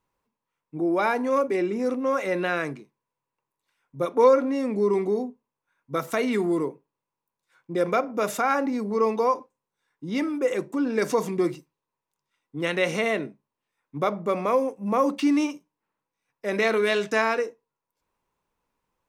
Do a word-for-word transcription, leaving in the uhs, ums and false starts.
ngu wanyoɓe lirno e nange, ba ɓorni nguru ngu ba fayi wuro. Nde mbabba faandi wuro ngo, yimɓe e kulle fof ndogi. Nyande hen mbabba maw mawkini e nder weltare.